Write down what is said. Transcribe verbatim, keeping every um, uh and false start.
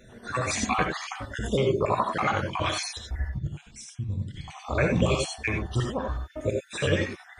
I must endure the take